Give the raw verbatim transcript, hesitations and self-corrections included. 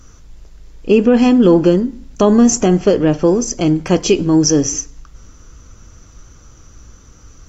Abraham Logan, Thomas Stamford Raffles and Catchick Moses.